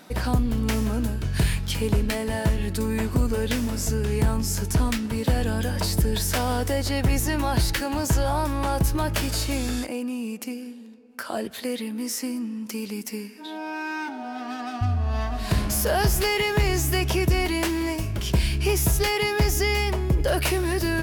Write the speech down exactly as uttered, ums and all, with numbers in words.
Anlamını, kelimeler duygularımızı yansıtan birer araçtır. Sadece bizim aşkımızı anlatmak için en iyi dil kalplerimizin dilidir. Sözlerimizdeki derinlik hislerimizin dökümüdür.